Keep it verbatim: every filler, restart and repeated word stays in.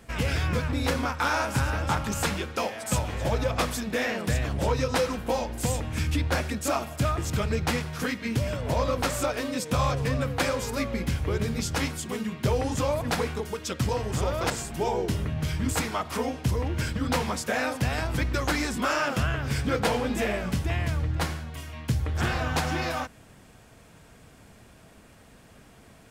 Look me in my eyes, I can see your thoughts, all your ups and downs, all your little faults. Keep acting tough, it's gonna get creepy. All of a sudden you starting to feel sleepy. But in these streets when you doze off, you wake up with your clothes off. It's, whoa, you see my crew, you know my style. Victory is mine, you're going down.